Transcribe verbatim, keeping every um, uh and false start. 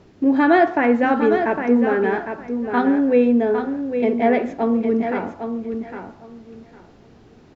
Muhammad Faisal bin Abdul Manap, Ang Wei Neng, and Alex Ong Boon Hau.